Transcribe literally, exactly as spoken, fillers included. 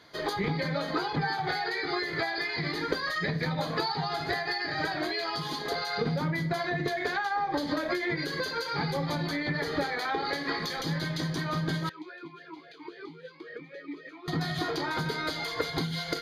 Y que los hombres feliz, muy feliz, deseamos todos en esta reunión. Tus amistades llegamos aquí a compartir esta gran bendición.